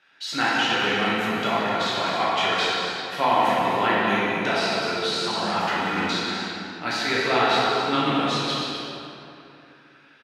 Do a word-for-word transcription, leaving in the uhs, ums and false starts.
snatched every moment from darkness by Arcturus, far from the light laden dust of those summer afternoons, I see at last that none of us is